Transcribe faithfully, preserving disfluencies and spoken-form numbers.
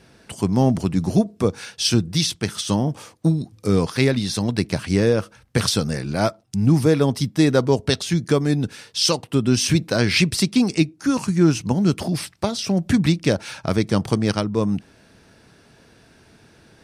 membres du groupe se dispersant ou euh, réalisant des carrières personnelles. La nouvelle entité est d'abord perçue comme une sorte de suite à Gypsy King et curieusement ne trouve pas son public avec un premier album